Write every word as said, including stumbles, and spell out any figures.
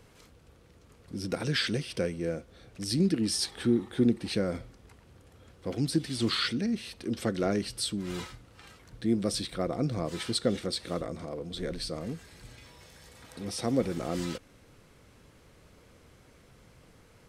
Die sind alle schlechter hier. Sindris Kö königlicher... Warum sind die so schlecht im Vergleich zu dem, was ich gerade anhabe? Ich weiß gar nicht, was ich gerade anhabe, muss ich ehrlich sagen. Was haben wir denn an?